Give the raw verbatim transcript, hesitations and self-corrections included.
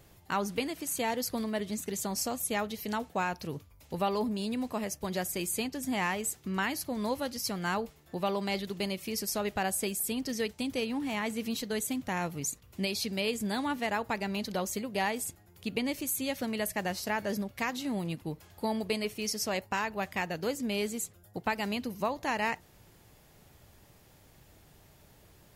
aos beneficiários com número de inscrição social de final quatro. O valor mínimo corresponde a seiscentos reais, mas com novo adicional, o valor médio do benefício sobe para seiscentos e oitenta e um reais e vinte e dois centavos. Neste mês, não haverá o pagamento do auxílio gás, que beneficia famílias cadastradas no CadÚnico. Como o benefício só é pago a cada dois meses, o pagamento voltará